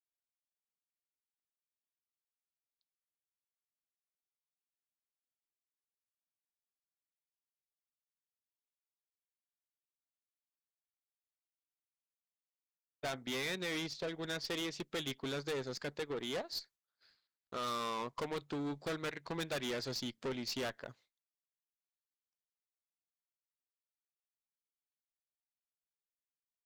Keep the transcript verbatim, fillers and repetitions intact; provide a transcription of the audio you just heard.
También he visto algunas series y películas de esas categorías. Ah, como tú, ¿cuál me recomendarías así, policíaca?